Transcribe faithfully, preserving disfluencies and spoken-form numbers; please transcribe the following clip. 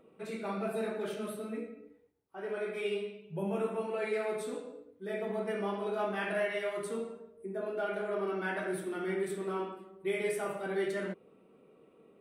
Compulsory question వస్తుంది. అది మనకి బొమ్మ రూపంలో అయ్యవచ్చు, లేకపోతే మామూలుగా మ్యాటర్ యాడ్ అయ్యవచ్చు. ఇంతకుముందు దాంట్లో కూడా మనం మ్యాటర్ తీసుకున్నాం. ఏం తీసుకున్నాం? Radius of curvature